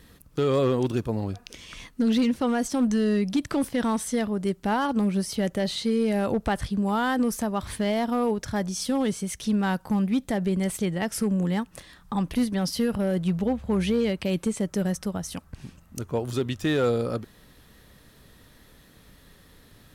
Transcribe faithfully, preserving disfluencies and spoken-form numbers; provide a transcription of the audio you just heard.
Euh, Audrey, pardon, oui. Donc j'ai une formation de guide conférencière au départ, donc je suis attachée euh, au patrimoine, au savoir-faire, aux traditions, et c'est ce qui m'a conduite à Bénesse-les-Dax, au Moulin, en plus bien sûr euh, du beau projet euh, qu'a été cette restauration. D'accord, vous habitez euh, à